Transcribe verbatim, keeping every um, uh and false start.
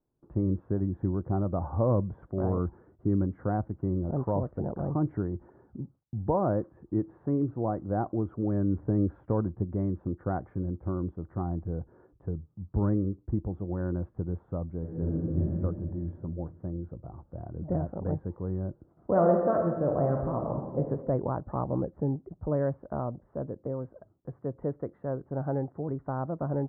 teen cities who were kind of the hubs for right. human trafficking across the country. But it seems like that was when things started to gain some traction in terms of trying to, to bring people's awareness to this subject and, and start to do some more things about that. Is Definitely. that basically it? Well, it's not just an Atlanta problem. It's a statewide problem. It's in Polaris uh, said that there was a statistic show that's in one hundred forty-five of one hundred